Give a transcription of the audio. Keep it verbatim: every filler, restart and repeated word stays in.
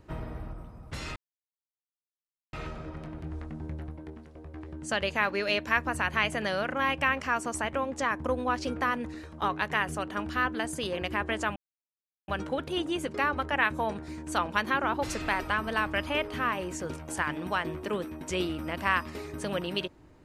สวัสดีค่ะ วี โอ เอ ภาคภาษาไทยเสนอรายการข่าวสดสายตรงจากกรุงวอชิงตันออกอากาศสดทั้งภาพและเสียงนะคะประจำวันพุธที่ยี่สิบเก้ามกราคมสองพันห้าร้อยหกสิบแปดตามเวลาประเทศไทยสุขสันต์วันตรุษจีนนะคะซึ่งวันนี้มี